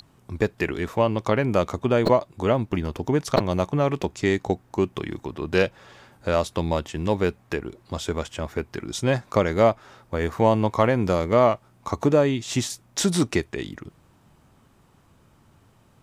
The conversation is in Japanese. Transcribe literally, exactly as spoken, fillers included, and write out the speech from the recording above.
ベッテル エフワン のカレンダー拡大はグランプリの特別感がなくなると警告ということで、アストンマーチンのベッテル、まあ、セバスチャン・フェッテルですね、彼が エフワン のカレンダーが拡大し続けている